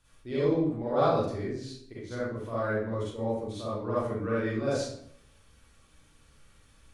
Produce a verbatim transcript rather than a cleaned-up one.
The old moralities exemplified most often some rough and ready lesson.